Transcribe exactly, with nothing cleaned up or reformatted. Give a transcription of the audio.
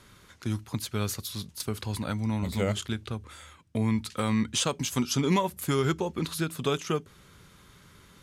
Der juckt prinzipiell, das hat so zwölftausend Einwohner oder okay. so, wo ich gelebt habe. Und ähm, ich habe mich von, schon immer für Hip-Hop interessiert, für Deutschrap.